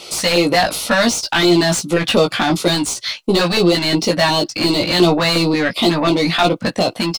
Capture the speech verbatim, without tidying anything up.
say that first I N S virtual conference, you know, we went into that in a, in a way we were kind of wondering how to put that thing